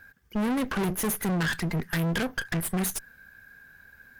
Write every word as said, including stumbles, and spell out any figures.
Die junge Polizistin machte den Eindruck, als müsste